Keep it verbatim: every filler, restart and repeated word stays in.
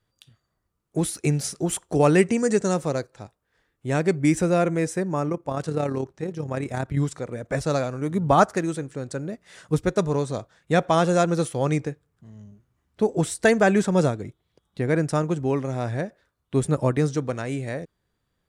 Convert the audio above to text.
उस इंस उस क्वालिटी में जितना फ़र्क था, यहाँ के बीस हज़ार में से मान लो पाँच हज़ार लोग थे जो हमारी ऐप यूज़ कर रहे हैं, पैसा लगाने, क्योंकि बात करी उस इन्फ्लुएंसर ने, उस पर तब भरोसा, यहाँ पाँच हज़ार में से सौ नहीं थे। तो उस टाइम वैल्यू समझ आ गई कि अगर इंसान कुछ बोल रहा है तो उसने ऑडियंस जो बनाई है